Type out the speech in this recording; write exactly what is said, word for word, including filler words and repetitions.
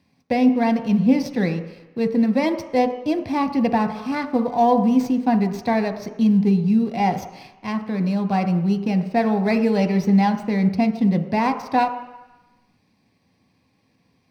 bank run in history, with an event that impacted about half of all V C-funded startups in the U S. After a nail-biting weekend, federal regulators announced their intention to backstop